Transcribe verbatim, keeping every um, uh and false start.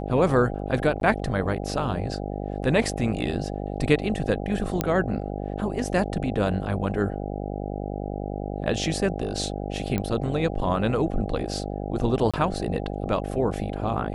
However, I've got back to my right size. The next thing is to get into that beautiful garden. How is that to be done, I wonder? As she said this, she came suddenly upon an open place, with a little house in it about four feet high.